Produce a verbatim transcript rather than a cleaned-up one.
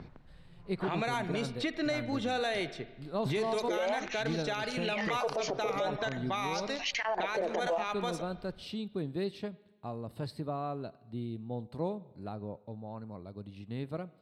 हमरा निश्चित नहीं बुझल अछि जे दोकानक कर्मचारी लंबा सप्ताहांतक बाद काज पर वापस novantacinque invece al Festival di Montreux, lago omonimo al lago di Ginevra,